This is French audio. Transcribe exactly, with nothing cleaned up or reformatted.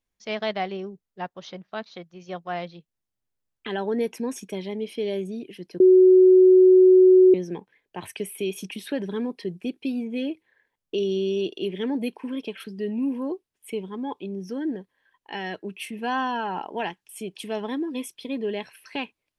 conseillerais d'aller où la prochaine fois que je désire voyager? Alors honnêtement, si t'as jamais fait l'Asie, je te sérieusement, parce que c'est si tu souhaites vraiment te dépayser et et vraiment découvrir quelque chose de nouveau, c'est vraiment une zone, heu, où tu vas voilà, c'est tu vas vraiment respirer de l'air frais.